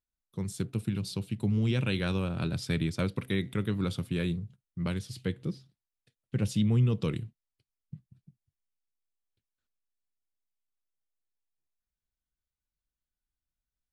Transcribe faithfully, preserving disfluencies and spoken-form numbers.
concepto filosófico muy arraigado a, a la serie, ¿sabes? Porque creo que filosofía hay en varios aspectos, pero así muy notorio.